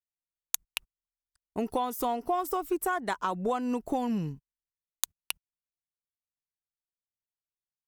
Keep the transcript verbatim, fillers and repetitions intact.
Nkɔnsɔnkɔnsɔ fitaa da aboa no kɔn mu.